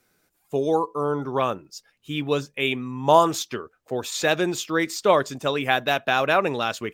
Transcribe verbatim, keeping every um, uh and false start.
four earned runs. He was a monster for seven straight starts until he had that bowed outing last week.